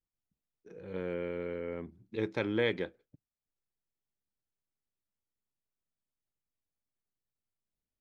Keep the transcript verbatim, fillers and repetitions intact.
آه... تلاجة.